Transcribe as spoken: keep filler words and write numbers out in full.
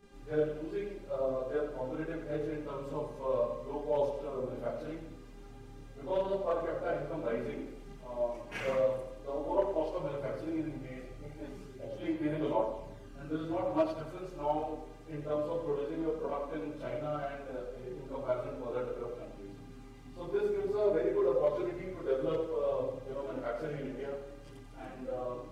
They are losing uh, their competitive edge in terms of uh, low-cost uh, manufacturing. Because of per capita income rising, uh, the, the overall cost of manufacturing is, is actually increasing a lot. And there is not much difference now in terms of producing your product in China and uh, in comparison to other developed countries. So this gives a very good opportunity to develop uh, you know, manufacturing in India. And uh,